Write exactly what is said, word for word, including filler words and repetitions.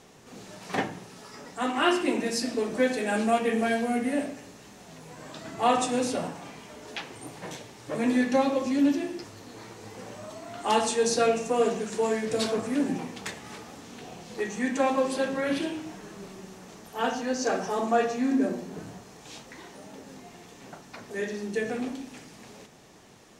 I'm asking this simple question. I'm not in my word yet. Ask yourself. When you talk of unity, ask yourself first before you talk of unity. If you talk of separation, ask yourself how much you know. Ladies and gentlemen,